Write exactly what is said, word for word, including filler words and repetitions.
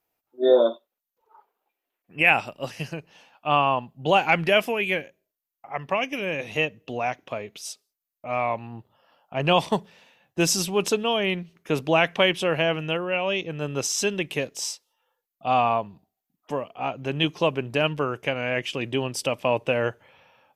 Yeah. Yeah. um, black. I'm definitely gonna. I'm probably gonna hit Black Pipes. Um, I know this is what's annoying because Black Pipes are having their rally, and then the Syndicates, um, for uh, the new club in Denver, kind of actually doing stuff out there.